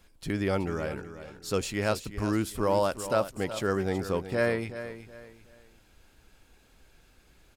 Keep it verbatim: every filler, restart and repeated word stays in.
to the underwriter. So she has to peruse through all that stuff, make sure everything's okay.